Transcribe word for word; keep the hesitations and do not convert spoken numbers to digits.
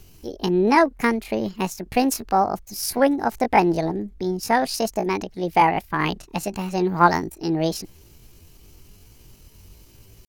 In no country has the principle of the swing of the pendulum been so systematically verified as it has in Holland in recent